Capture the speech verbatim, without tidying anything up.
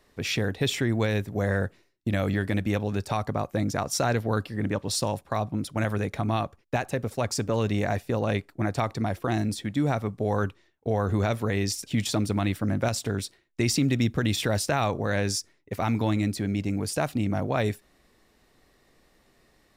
a shared history with, where, you know, you're going to be able to talk about things outside of work. You're going to be able to solve problems whenever they come up. That type of flexibility, I feel like when I talk to my friends who do have a board or who have raised huge sums of money from investors, they seem to be pretty stressed out. Whereas if I'm going into a meeting with Stephanie, my wife,